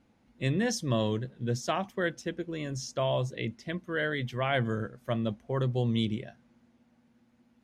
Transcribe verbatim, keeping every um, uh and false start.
In this mode, the software typically installs a temporary driver from the portable media.